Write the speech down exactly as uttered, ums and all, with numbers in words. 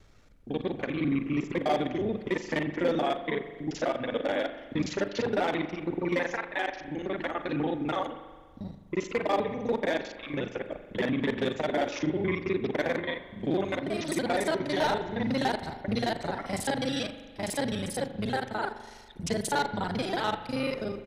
वो तो पहली नीति। इसके बावजूद इस सेंट्रल आपके पूछ साहब ने बताया इंस्ट्रक्शन आ रही थी कि कोई ऐसा पैच ढूंढो जहां पे लोग ना हो, इसके बावजूद वो पैच नहीं मिल सका। यानी कि जलसा शुरू हुई थी दोपहर में वो न मिला था मिला था ऐसा नहीं है ऐसा नहीं है सर, मिला था। जलसा माने आपके